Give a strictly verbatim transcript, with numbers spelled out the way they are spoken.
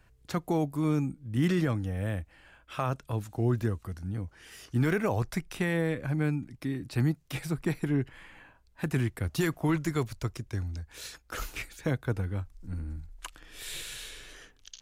첫 곡은 닐 영의 Heart of Gold였거든요. 이 노래를 어떻게 하면 이렇게 재밌게 소개를 해드릴까? 뒤에 골드가 붙었기 때문에 그렇게 생각하다가 음.